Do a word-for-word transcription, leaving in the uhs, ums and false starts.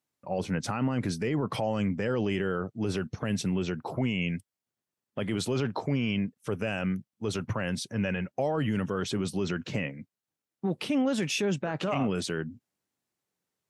alternate timeline, because they were calling their leader Lizard Prince and Lizard Queen. Like it was Lizard Queen for them, Lizard Prince, and then in our universe it was Lizard King. Well, King Lizard shows back King up. King Lizard.